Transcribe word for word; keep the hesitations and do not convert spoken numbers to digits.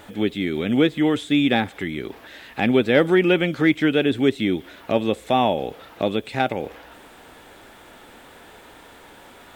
with you, and with your seed after you, and with every living creature that is with you, of the fowl, of the cattle,